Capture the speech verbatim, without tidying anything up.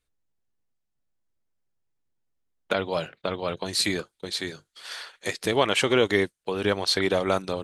Tal cual, tal cual, coincido, coincido. Este, bueno, yo creo que podríamos seguir hablando